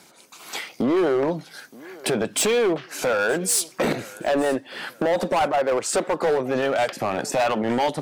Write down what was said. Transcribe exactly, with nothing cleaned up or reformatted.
u to the two thirds, and then multiply by the reciprocal of the new exponent. So that'll be multiplied